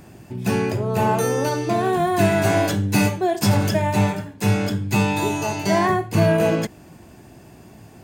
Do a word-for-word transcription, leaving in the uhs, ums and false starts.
Terlalu lama bercanda, kita tak ter